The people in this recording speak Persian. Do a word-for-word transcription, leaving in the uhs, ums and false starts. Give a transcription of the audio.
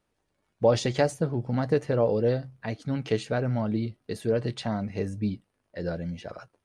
با شکست حکومت ترائوره اکنون کشور مالی به صورت چند حزبی اداره میشود.